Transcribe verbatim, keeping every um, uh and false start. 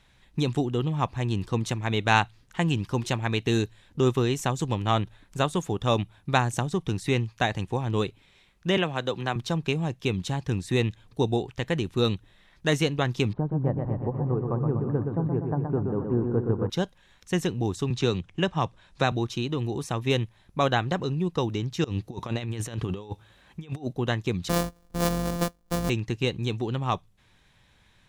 Nhiệm vụ đầu năm học hai nghìn không trăm hai mươi ba hai nghìn không trăm hai mươi tư đối với giáo dục mầm non, giáo dục phổ thông và giáo dục thường xuyên tại thành phố Hà Nội. Đây là hoạt động nằm trong kế hoạch kiểm tra thường xuyên của Bộ tại các địa phương. Đại diện đoàn kiểm tra ghi nhận thành phố Hà Nội có nhiều nỗ lực trong việc tăng cường đầu tư cơ sở vật chất, xây dựng bổ sung trường, lớp học và bố trí đội ngũ giáo viên, bảo đảm đáp ứng nhu cầu đến trường của con em nhân dân thủ đô. Nhiệm vụ của đoàn kiểm tra tình thực hiện nhiệm vụ năm học.